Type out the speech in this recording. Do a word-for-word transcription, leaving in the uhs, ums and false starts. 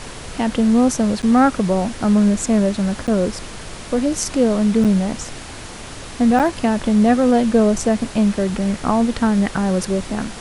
Captain Wilson was remarkable among the sailors on the coast for his skill in doing this, and our captain never let go a second anchor during all the time that I was with him.